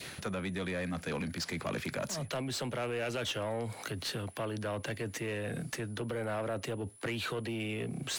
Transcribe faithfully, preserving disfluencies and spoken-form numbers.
teda videli aj na tej olympijskej kvalifikácii. No, tam by som práve ja začal, keď Pali dal také tie, tie dobré návraty alebo príchody z